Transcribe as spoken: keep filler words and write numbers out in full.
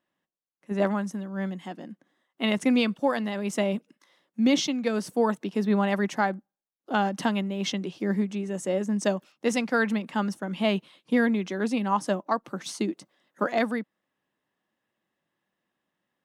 because everyone's in the room in heaven. And it's going to be important that we say mission goes forth because we want every tribe, uh, tongue, and nation to hear who Jesus is. And so this encouragement comes from, hey, here in New Jersey, and also our pursuit for every